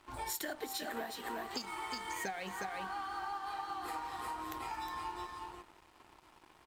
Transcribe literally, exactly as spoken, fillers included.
Stop it, Shikara, Shikara. Sorry, sorry.